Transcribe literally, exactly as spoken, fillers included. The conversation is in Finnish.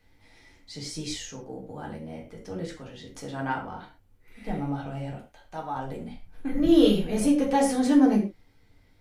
se sis-sukupuolinen, että, että olisiko se sitten se sana vaan. Mitä mä mahdollisin erottaa? Tavallinen. Niin, ja sitten tässä on semmoinen